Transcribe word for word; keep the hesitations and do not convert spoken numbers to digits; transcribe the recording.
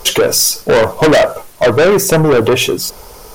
Hotchkiss or hulep are very similar dishes.